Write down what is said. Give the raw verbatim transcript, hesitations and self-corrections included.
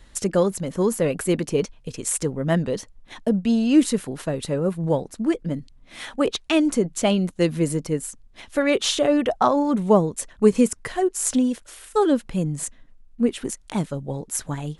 Mister Goldsmith also exhibited, it is still remembered, a beautiful photo of Walt Whitman, which entertained the visitors, for it showed old Walt with his coat sleeve full of pins, which was ever Walt's way.